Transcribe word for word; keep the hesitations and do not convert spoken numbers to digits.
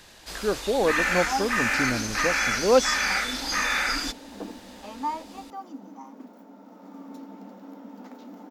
Three or four, but no further than two men in the check. Lewis.